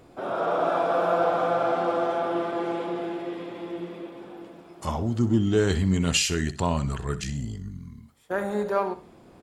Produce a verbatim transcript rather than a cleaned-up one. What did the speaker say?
أعوذ بالله من الشيطان الرجيم. شهد الله